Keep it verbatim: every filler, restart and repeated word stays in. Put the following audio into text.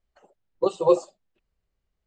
بص بص